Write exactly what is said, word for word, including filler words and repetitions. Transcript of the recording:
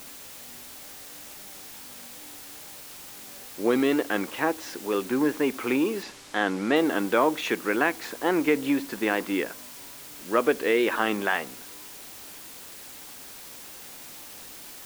Women and cats will do as they please, and men and dogs should relax and get used to the idea. Robert A. Heinlein.